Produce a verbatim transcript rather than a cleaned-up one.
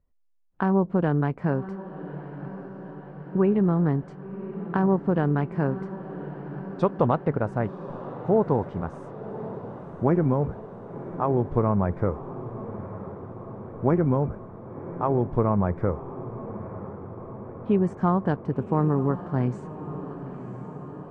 I will put on my coat. Wait a moment. I will put on my coat. ちょっと待ってください。コートを着ます。Wait a moment. I will put on my coat. Wait a moment. I will put on my coat. He was called up to the former workplace.